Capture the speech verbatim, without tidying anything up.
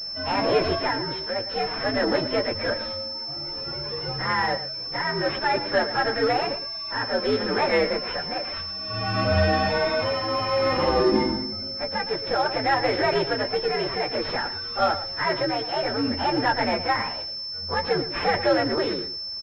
And here she comes for a kiss for the wink of the cush. Now, down the spike for a pot of the red, that'll be even redder than some mist. A touch of talk and others ready for the Piccadilly Circus show, or how to make eight of them end up in a dive. Watch them circle and weave.